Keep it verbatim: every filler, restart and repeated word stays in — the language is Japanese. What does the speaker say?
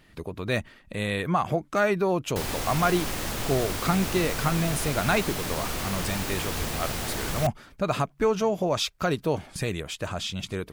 ってことで、えー、まあ北海道庁とあまりこう関係関連性がないということがあの前提条件にあるんですけれども、ただ発表情報はしっかりと整理をして発信していると